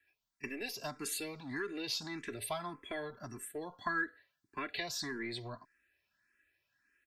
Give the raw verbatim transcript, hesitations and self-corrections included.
And in this episode, you're listening to the final part of the four-part podcast series where